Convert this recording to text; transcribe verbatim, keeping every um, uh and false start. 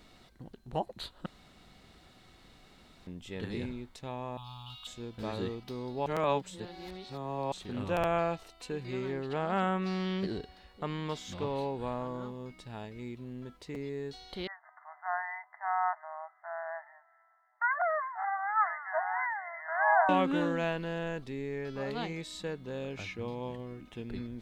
What? Jimmy talks about the water and death to hear him. I must go out hiding my tears. Tears. Grenadier, they said they're short and